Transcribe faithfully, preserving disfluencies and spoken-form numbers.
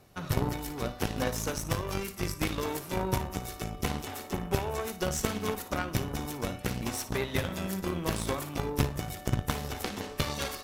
Na rua, nessas noites de louvor, o boi dançando pra lua, espelhando nosso amor.